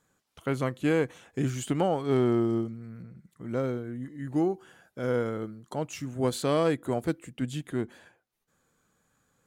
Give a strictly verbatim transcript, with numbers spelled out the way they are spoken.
Très inquiet et justement, hem, là, Hu Hugo, hem, quand tu vois ça et qu'en fait tu te dis que